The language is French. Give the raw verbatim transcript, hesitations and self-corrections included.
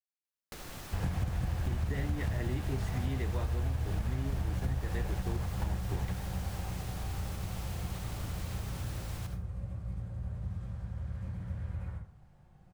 Ils daignent aller essuyer les wagons pour nuire aux intérêts de d'autres emplois.